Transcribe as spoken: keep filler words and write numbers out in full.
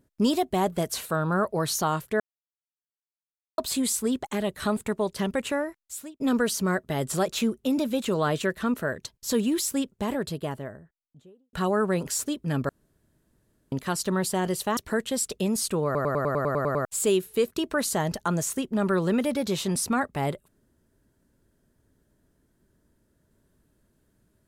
Need a bed that's firmer or softer? Helps you sleep at a comfortable temperature? Sleep Number Smart Beds let you individualize your comfort, so you sleep better together. J D Power ranks Sleep Number in customer satisfaction. Purchased in-store. Save fifty percent on the Sleep Number Limited Edition Smart Bed.